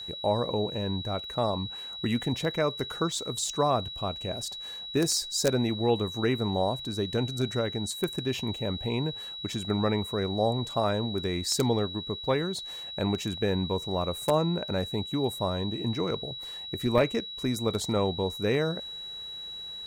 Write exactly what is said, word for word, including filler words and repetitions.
R O N dot com, where you can check out the Curse of Strahd podcast. This, set in the world of Ravenloft, is a Dungeons and Dragons fifth edition campaign, which has been running for a long time with a similar group of players, and which has been both a lot of fun, and I think you will find enjoyable. If you like it, please let us know both there